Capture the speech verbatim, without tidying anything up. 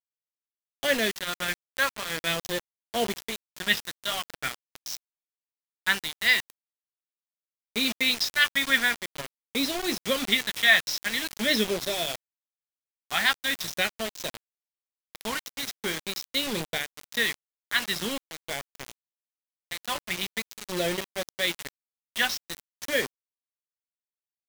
I know Turbo, don't worry about it, I'll be speaking to Mister Stark about this. And he did. He's being snappy with everyone. He's always grumpy at the chess, and he looks miserable, sir. I have noticed that myself. According to his crew, he's steaming badly too, and is awful about it. They told me he thinks he's alone in preservation. Just as true.